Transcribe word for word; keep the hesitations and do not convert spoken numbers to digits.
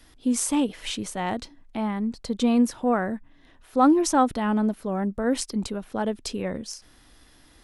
"He's safe," she said, and, to Jane's horror, flung herself down on the floor and burst into a flood of tears.